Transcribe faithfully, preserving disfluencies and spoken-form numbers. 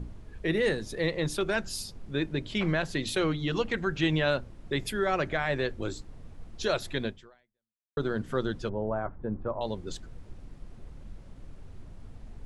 It is. And, and so that's the, the key message. So you look at Virginia, they threw out a guy that was just going to drag them further and further to the left into all of this